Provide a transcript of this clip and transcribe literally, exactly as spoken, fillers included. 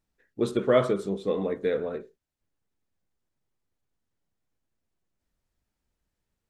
What's the process on something like that like?